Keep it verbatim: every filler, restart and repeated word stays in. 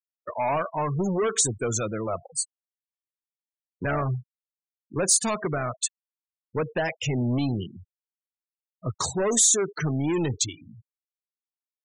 are or who works at those other levels. Now, let's talk about what that can mean. A closer community